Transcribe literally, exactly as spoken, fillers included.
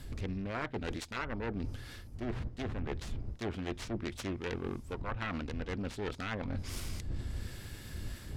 kan mærke, når de snakker med dem, det, det, er, sådan lidt, det er jo sådan lidt subjektivt, hvor godt har man det med dem, man sidder og snakker med.